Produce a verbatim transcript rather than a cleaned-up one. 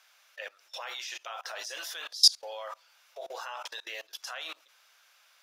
um, why you should baptise infants, or what will happen at the end of time.